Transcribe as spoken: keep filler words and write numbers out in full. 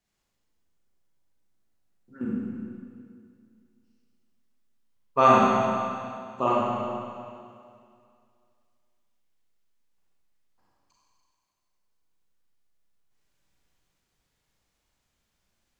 مم. فاهم. فاهم.